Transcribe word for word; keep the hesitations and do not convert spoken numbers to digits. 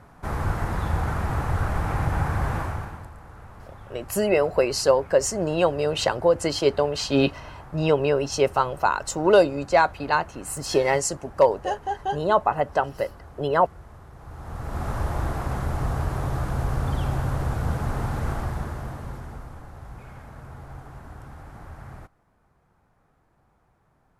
你资源回收，可是你有没有想过这些东西？你有没有一些方法？除了瑜伽、皮拉提斯，显然是不够的。你要把它 dump it， 你要